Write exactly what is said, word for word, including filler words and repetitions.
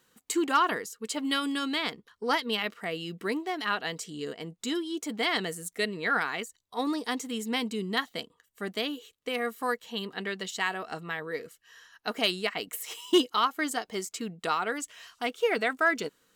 two daughters, which have known no men. Let me, I pray you, bring them out unto you, and do ye to them as is good in your eyes. Only unto these men do nothing, for they therefore came under the shadow of my roof. Okay, yikes. He offers up his two daughters. Like, here, they're virgins.